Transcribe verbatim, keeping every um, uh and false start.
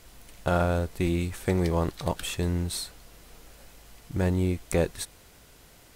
uh, the thing we want, options, menu, get